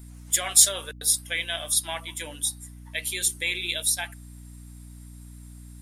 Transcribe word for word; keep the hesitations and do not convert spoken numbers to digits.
John Service, trainer of Smarty Jones, accused Bailey of sacrificing